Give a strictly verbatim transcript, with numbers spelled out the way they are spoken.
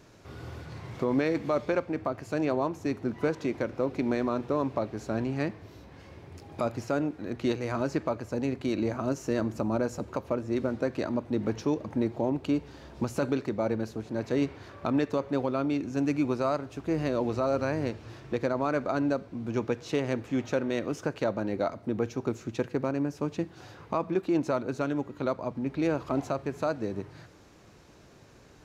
तो मैं एक बार फिर अपने पाकिस्तानी आवाम से एक रिक्वेस्ट ये करता हूँ कि मैं मानता हूँ हम पाकिस्तानी हैं, पाकिस्तान के लिहाज से पाकिस्तानी के लिहाज से हम हमारा सबका फ़र्ज़ यही बनता है कि हम अपने बच्चों अपने कौम की मुस्तक़बिल के बारे में सोचना चाहिए। हमने तो अपने ग़ुलामी ज़िंदगी गुजार चुके हैं और गुजार रहे हैं, लेकिन हमारे अंदर जो बच्चे हैं फ्यूचर में उसका क्या बनेगा, अपने बच्चों के फ्यूचर के बारे में सोचें। आप लोग इन ज़ालिमों के ख़िलाफ़ आप निकलिए, खान साहब के साथ दे दें।